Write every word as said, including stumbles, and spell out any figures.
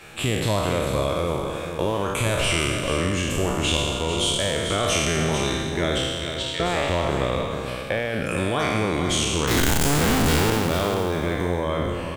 Can't talk enough about it. I know a lot of our captures are usually pointers on the boats. And Boucher being one of the guys talking about it. And lightweight, which is great. Not only they go on